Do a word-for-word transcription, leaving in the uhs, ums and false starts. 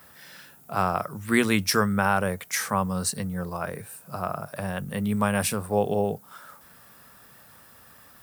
uh, really dramatic traumas in your life, uh, and and you might ask yourself, well, well